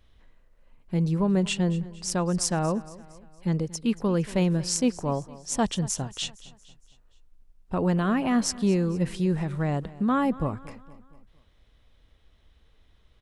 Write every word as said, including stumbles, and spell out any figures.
And you will mention so-and-so, and its equally famous sequel, such and such. But when I ask you if you have read my book,